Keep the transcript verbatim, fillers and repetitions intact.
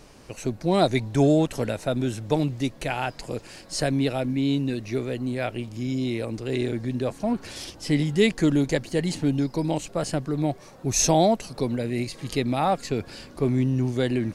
Sur ce point, avec d'autres, la fameuse bande des quatre, Samir Amin, Giovanni Arrighi et André Günther Frank, c'est l'idée que le capitalisme ne commence pas simplement au centre, comme l'avait expliqué Marx, comme une nouvelle une